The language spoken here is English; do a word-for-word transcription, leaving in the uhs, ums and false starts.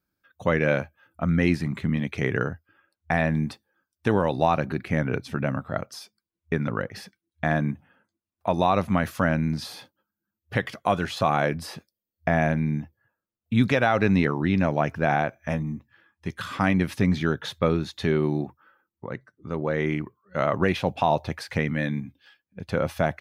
quite a amazing communicator. And there were a lot of good candidates for Democrats in the race. And a lot of my friends picked other sides. And you get out in the arena like that, and the kind of things you're exposed to, like the way uh, racial politics came in to affect